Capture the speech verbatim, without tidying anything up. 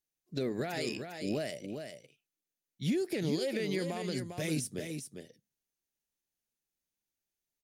the right, the right way. way. You can you live can in your live mama's in your basement. basement.